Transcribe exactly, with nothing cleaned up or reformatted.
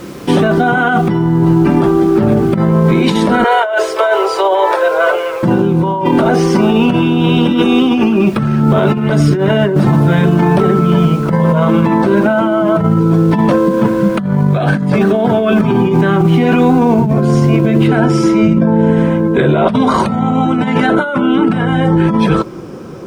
Shut up. बीच आसमान सोहन वो हसी मन से فنمی کنم برم وقتی قول میدم یه روزی به کسی دلم خونه امنه